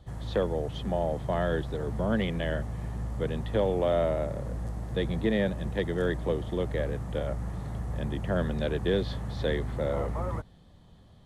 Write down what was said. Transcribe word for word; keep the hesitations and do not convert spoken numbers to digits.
several small fires that are burning there, but until uh, they can get in and take a very close look at it uh, and determine that it is safe. Uh,